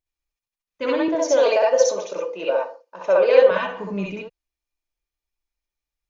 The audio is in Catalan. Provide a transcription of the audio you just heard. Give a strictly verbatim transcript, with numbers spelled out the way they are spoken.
Té una intencionalitat desconstructiva, afeblir el marc cognitiu